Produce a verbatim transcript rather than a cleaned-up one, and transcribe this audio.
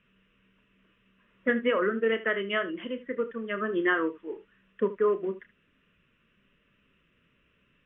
현지 언론들에 따르면 해리스 부통령은 이날 오후 도쿄 모토